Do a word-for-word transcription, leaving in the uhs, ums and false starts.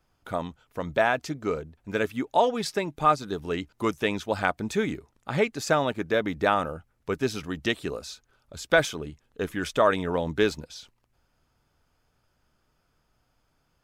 come from bad to good, and that if you always think positively, good things will happen to you. I hate to sound like a Debbie Downer, but this is ridiculous, especially if you're starting your own business.